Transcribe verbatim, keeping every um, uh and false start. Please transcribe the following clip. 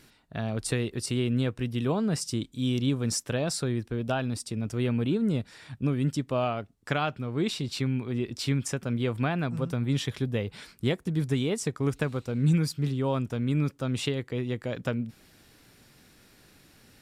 оцієї неопределенності, і рівень стресу і відповідальності на твоєму рівні, ну, він, типа, кратно вищий, чим, чим це там є в мене або mm-hmm. там в інших людей. Як тобі вдається, коли в тебе там мінус мільйон, там мінус там ще яка, яка там